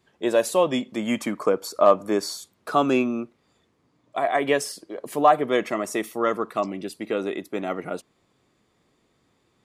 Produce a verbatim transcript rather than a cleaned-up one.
is I saw the, the YouTube clips of this coming, I, I guess, for lack of a better term, I say forever coming just because it's been advertised.